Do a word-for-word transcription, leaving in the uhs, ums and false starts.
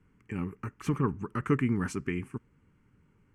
you know, a, some kind of a cooking recipe for